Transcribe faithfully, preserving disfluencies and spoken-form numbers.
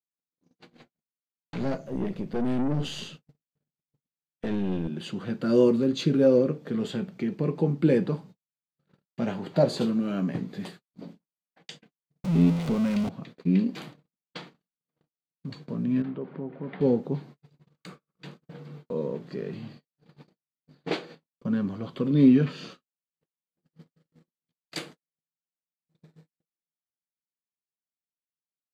Y aquí tenemos el sujetador del chirriador que lo saqué por completo para ajustárselo nuevamente. Y ponemos aquí, vamos poniendo poco a poco. Ok. Ponemos los tornillos.